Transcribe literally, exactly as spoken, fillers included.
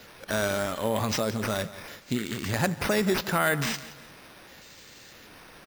Uh, og han sa liksom sånn, he, he had played his cards